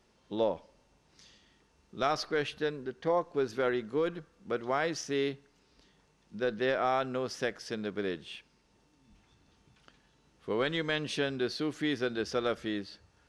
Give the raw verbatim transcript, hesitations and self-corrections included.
law. Last question, the talk was very good, but why say that there are no sects in the village? For when you mention the Sufis and the Salafis,